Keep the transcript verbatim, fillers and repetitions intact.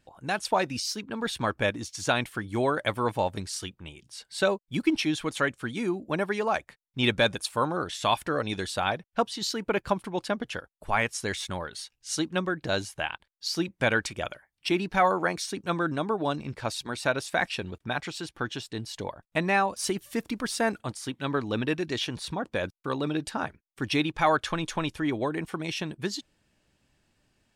And that's why the Sleep Number smart bed is designed for your ever-evolving sleep needs. So you can choose what's right for you whenever you like. Need a bed that's firmer or softer on either side? Helps you sleep at a comfortable temperature. Quiets their snores. Sleep Number does that. Sleep better together. J D Power ranks Sleep Number number one in customer satisfaction with mattresses purchased in-store. And now, save fifty percent on Sleep Number limited edition smart beds for a limited time. For J D Power twenty twenty-three award information, visit